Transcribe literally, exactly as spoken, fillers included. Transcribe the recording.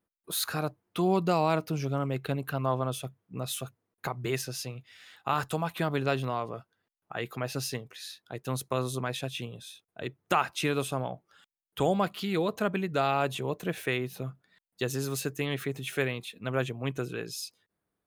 Os cara toda hora estão jogando mecânica nova na sua na sua cabeça, assim. "Ah, toma aqui uma habilidade nova". Aí começa simples, aí tem uns puzzles mais chatinhos, aí tá, tira da sua mão. Toma aqui outra habilidade, outro efeito, e às vezes você tem um efeito diferente, na verdade muitas vezes.